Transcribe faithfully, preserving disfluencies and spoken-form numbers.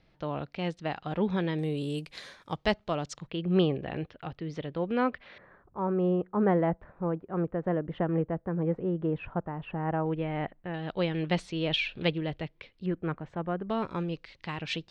kezdve a ruhaneműig, a pé é té palackokig mindent a tűzre dobnak, ami amellett, hogy amit az előbb is említettem, hogy az égés hatására ugye ö, olyan veszélyes vegyületek jutnak a szabadba, amik károsítják